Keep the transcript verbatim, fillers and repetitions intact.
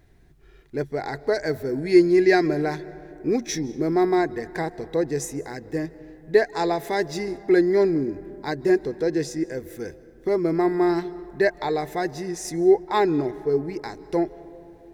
Le ƒe akpe eve wuienyilia me la, ŋutsu memama ɖeka tɔtɔdzesi ade ɖe alafa dzi kple nyɔnu ade tɔtɔdzesi eve ƒe memama ɖe alafa dzi siwo anɔ ƒe wuiatɔ̃.